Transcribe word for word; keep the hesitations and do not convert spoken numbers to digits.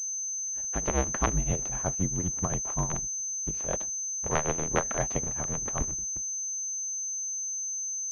"I didn't come here to have you read my palm," he said, really regretting having come.